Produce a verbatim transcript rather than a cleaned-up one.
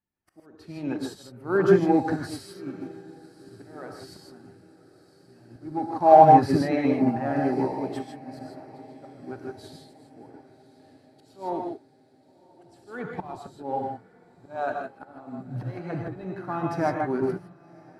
fourteen that says, the virgin will conceive, bear a son. We will call his name Emmanuel, which means with us. So it's very possible that um, they had been in contact with